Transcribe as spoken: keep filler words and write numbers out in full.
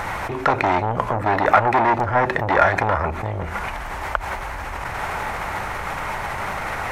dagegen und will die Angelegenheit in die eigene Hand nehmen.